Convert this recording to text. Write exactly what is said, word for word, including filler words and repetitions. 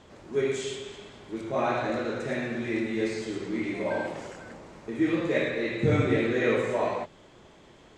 which required another ten million years to re-evolve. If you look at a Permian layer of rock,